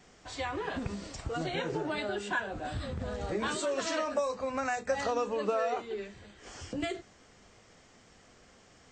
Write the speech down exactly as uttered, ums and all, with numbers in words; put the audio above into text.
Şeyin bu boyda uşağı da. İndi soruşuram balkondan, həqiqət xala burada. Ne?